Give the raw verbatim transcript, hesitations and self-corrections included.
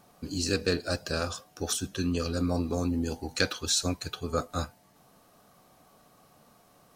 Isabelle Attard pour soutenir l'amendement numéro quatre cent quatre-vingt-un.